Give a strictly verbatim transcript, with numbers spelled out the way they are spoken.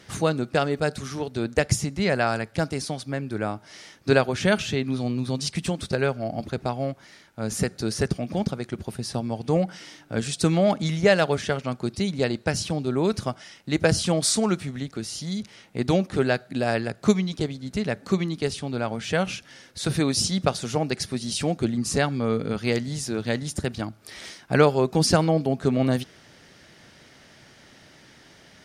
foi ne permet pas toujours de, d'accéder à la, à la quintessence même de la, de la recherche. Et nous en, nous en discutions tout à l'heure en, en préparant euh, cette, cette rencontre avec le professeur Mordon. Euh, justement, il y a la recherche d'un côté, il y a les patients de l'autre. Les patients sont le public aussi. Et donc, la, la, la communicabilité, la communication de la recherche se fait aussi par ce genre d'exposition que l'INSERM euh, réalise, réalise très bien. Alors, euh, concernant donc mon invité,